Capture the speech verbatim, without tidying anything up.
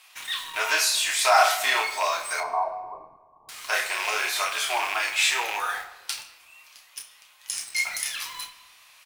Now this is your size field plug that I'm taking loose, so I just want to make sure